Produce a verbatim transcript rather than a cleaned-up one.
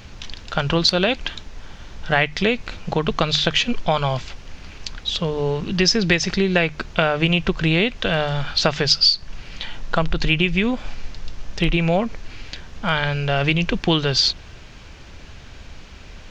control select, right click, go to construction on off. So this is basically like uh, we need to create uh, surfaces. Come to three D view, three D mode, and uh, we need to pull this.